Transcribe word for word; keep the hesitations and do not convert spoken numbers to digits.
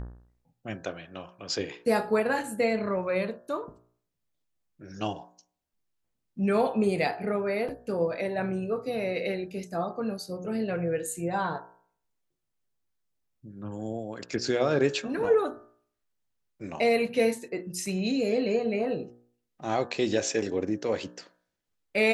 Cuéntame, no, no sé. ¿Te acuerdas de Roberto? No. No, mira, Roberto, el amigo que, el que estaba con nosotros en la universidad. No. ¿El que estudiaba derecho? No No. lo, No. el que es, eh, sí, él, él, él. Ah, ok, ya sé, el gordito bajito.